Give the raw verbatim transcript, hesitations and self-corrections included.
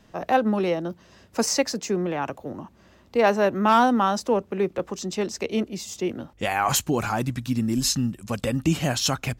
og alt muligt andet for seksogtyve milliarder kroner. Det er altså et meget, meget stort beløb, der potentielt skal ind i systemet. Jeg har også spurgt Heidi Birgitte Nielsen, hvordan det her så kan